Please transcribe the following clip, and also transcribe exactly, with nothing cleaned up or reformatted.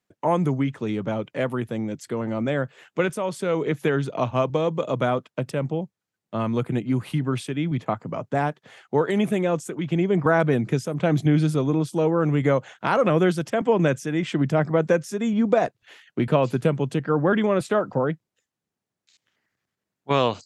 on the weekly about everything that's going on there. But it's also, if there's a hubbub about a temple, um, looking at you, Heber City, we talk about that, or anything else that we can even grab in, because sometimes news is a little slower and we go, I don't know, there's a temple in that city. Should we talk about that city? You bet. We call it the Temple Ticker. Where do you want to start, Corey? Well,